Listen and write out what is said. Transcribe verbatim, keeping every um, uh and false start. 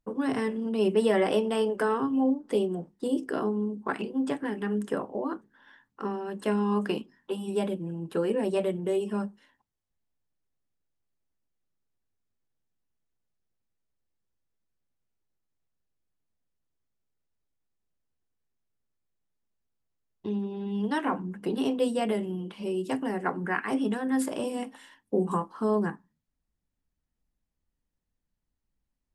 Đúng rồi anh, thì bây giờ là em đang có muốn tìm một chiếc um, khoảng chắc là năm chỗ á, ờ, cho kiểu đi gia đình, chủ yếu là gia đình đi thôi. Ừm, nó rộng, kiểu như em đi gia đình thì chắc là rộng rãi thì nó nó sẽ phù hợp hơn ạ.